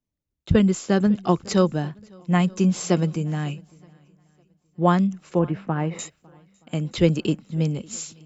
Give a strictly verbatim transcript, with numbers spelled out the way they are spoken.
twenty-seventh October nineteen seventy-nine, one forty-five and twenty-eight minutes.